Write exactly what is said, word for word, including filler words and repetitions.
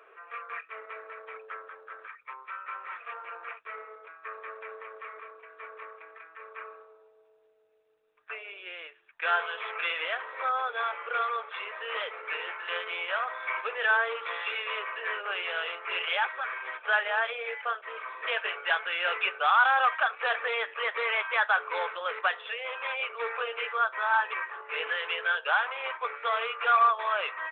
Ты ей скажешь привет, но она промолчит, ведь ты для нее вымирающий вид. В ее интересах солярий и понты, все блестят ее гитара, рок-концерты и цветы, ведь это куколы с большими и глупыми глазами, длинными ногами и пустой головой.